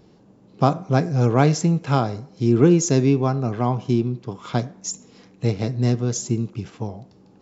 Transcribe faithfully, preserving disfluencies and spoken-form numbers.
But like a rising tide, he raised everyone around him to heights they had never seen before.